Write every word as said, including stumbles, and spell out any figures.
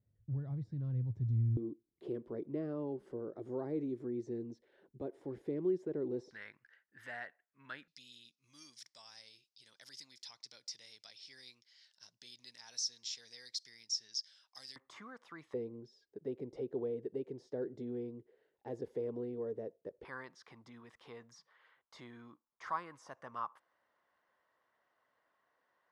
we're obviously not able to do camp right now for a variety of reasons, but for families that are listening that might be moved by, you know, everything we've talked about today, by hearing uh, Baden and Addison share their experiences, are there two or three things that they can take away, that they can start doing as a family, or that, that parents can do with kids to try and set them up